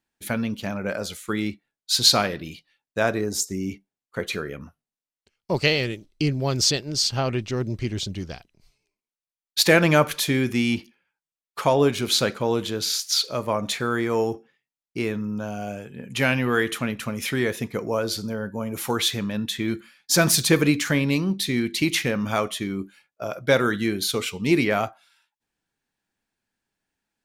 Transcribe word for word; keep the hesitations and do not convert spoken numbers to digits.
defending Canada as a free society. That is the criterion. Okay, and in one sentence, how did Jordan Peterson do that? Standing up to the College of Psychologists of Ontario in uh, January twenty twenty-three, I think it was, and they're going to force him into sensitivity training to teach him how to uh, better use social media.